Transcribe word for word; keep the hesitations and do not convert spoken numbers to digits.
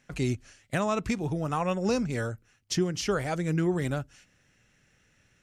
hockey, and a lot of people who went out on a limb here to ensure having a new arena.